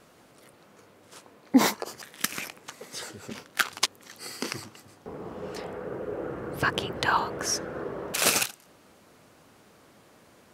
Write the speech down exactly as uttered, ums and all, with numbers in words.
Fucking dogs.